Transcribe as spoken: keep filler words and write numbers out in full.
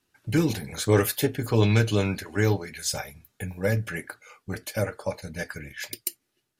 Buildings were of typical Midland Railway design in red brick with terracotta decoration.